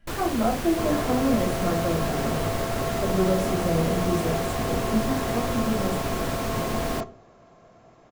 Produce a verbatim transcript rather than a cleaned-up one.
How lovely your home is, Mother. But Little Suzanne enthusiastically, and how happy he was.